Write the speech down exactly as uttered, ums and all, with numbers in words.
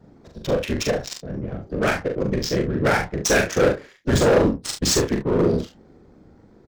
to touch your chest, and you have the racket when they say re-rack, et cetera. There's all specific rules.